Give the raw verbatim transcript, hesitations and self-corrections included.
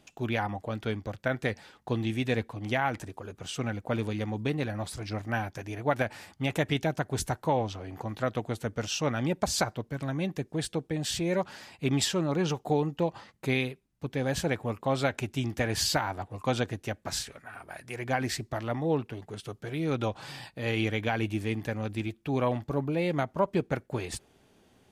trascuriamo quanto è importante condividere con gli altri, con le persone alle quali vogliamo bene la nostra giornata, dire guarda mi è capitata questa cosa, ho incontrato questa persona, mi è passato per la mente questo pensiero e mi sono reso conto che poteva essere qualcosa che ti interessava, qualcosa che ti appassionava. Di regali si parla molto in questo periodo, eh, i regali diventano addirittura un problema proprio per questo.